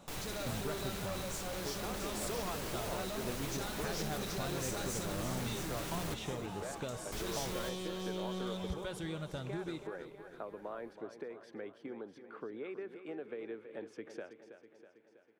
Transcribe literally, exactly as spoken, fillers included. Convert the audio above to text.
So hot that we just had to have a climate expert of our own on the show to discuss all scientist and author of the Professor Yonatan Dubey. Brain, how the mind's mistakes make humans creative, innovative, and successful.